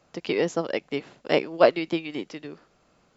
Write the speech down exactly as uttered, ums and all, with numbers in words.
to keep yourself active? Like what do you think you need to do?